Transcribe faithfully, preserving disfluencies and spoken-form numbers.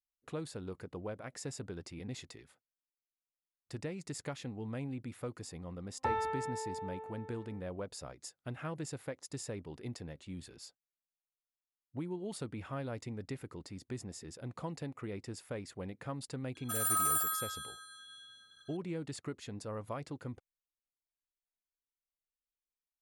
Closer look at the Web Accessibility Initiative. Today's discussion will mainly be focusing on the mistakes businesses make when building their websites, and how this affects disabled internet users. We will also be highlighting the difficulties businesses and content creators face when it comes to making their videos accessible. Audio descriptions are a vital component.